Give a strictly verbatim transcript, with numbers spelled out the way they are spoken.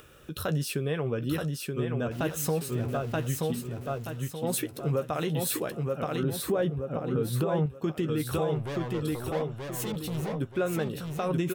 traditionnel, on va dire, traditionnel, on n'a pas de sens, n'a pas de sens, n'a pas du sens. Ensuite, on va parler du swipe. On va parler du swipe, on va parler du down, côté de l'écran, côté de l'écran. C'est utilisé de plein de manières. Par défaut,